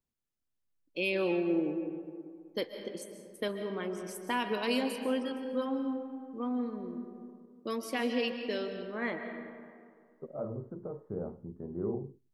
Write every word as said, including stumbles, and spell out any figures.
eu te- te- estando mais estável, aí as coisas vão, vão, vão se ajeitando, não é? Ah, você está certo, entendeu?